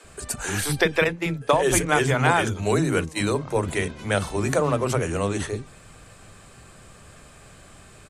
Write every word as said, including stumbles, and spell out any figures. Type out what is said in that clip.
Es usted trending topic es, nacional. Es muy, es muy divertido porque me adjudican una cosa que yo no dije.